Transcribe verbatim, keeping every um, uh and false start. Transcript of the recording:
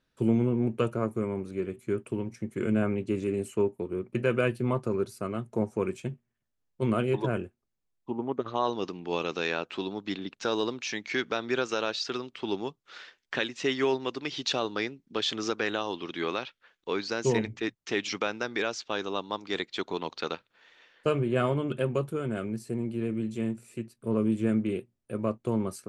Tulumunu mutlaka koymamız gerekiyor. Tulum çünkü önemli. Geceliğin soğuk oluyor. Bir de belki mat alırız sana konfor için. Bunlar Tulu- yeterli. Tulumu daha almadım bu arada ya. Tulumu birlikte alalım çünkü ben biraz araştırdım tulumu. Kalite iyi olmadı mı hiç almayın. Başınıza bela olur diyorlar. O yüzden senin Doğru. te- tecrübenden biraz faydalanmam gerekecek o noktada. Tabii ya onun ebatı önemli. Senin girebileceğin, fit olabileceğin bir ebatta olması